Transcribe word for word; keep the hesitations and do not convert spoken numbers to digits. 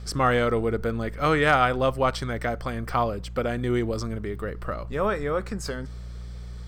Because Mariota would have been like, oh, yeah, I love watching that guy play in college, but I knew he wasn't going to be a great pro. You know what, you know what concerns